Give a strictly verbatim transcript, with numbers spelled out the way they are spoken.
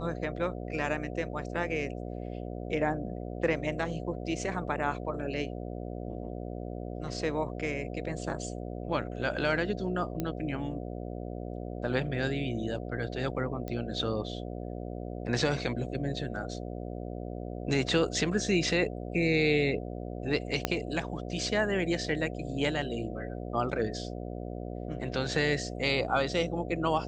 Los ejemplos claramente muestra que eran tremendas injusticias amparadas por la ley. Ujú. No sé vos qué, qué pensás. Bueno, la, la verdad yo tengo una, una opinión tal vez medio dividida, pero estoy de acuerdo contigo en esos, en esos ejemplos que mencionas. De hecho, siempre se dice que de- es que la justicia debería ser la que guía la ley, ¿verdad? No al revés. Ujú. Entonces, eh, a veces es como que no basta